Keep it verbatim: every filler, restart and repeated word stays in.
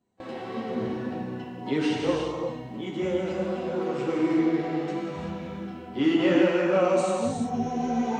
Ничто не держит и не раскрывает.